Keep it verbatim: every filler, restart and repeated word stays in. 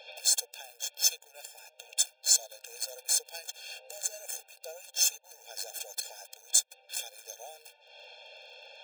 بیست و پنج چگونه خواهد بود؟ سال دو هزار و بیست و پنج بازار خوبی برای چه گروه از افراد خواهد بود؟ خرید ران